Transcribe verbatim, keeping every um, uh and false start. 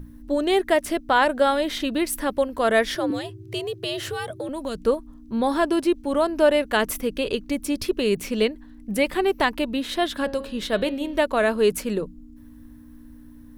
পুনের কাছে পারগাঁওয়ে শিবির স্থাপন করার সময় তিনি পেশওয়ার অনুগত মহাদজি পুরন্দরের কাছ থেকে একটি চিঠি পেয়েছিলেন, যেখানে তাঁকে বিশ্বাসঘাতক হিসাবে নিন্দা করা হয়েছিল।